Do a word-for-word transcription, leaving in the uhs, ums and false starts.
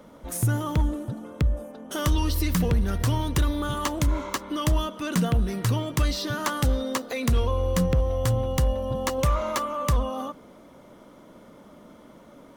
A luz se foi na contramão, não há perdão nem compaixão em nós.